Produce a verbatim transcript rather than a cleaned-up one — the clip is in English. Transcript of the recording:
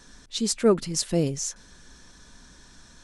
She stroked his face.